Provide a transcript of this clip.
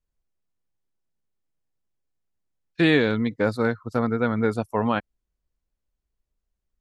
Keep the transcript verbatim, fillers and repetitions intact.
Sí, en mi caso es justamente también de esa forma.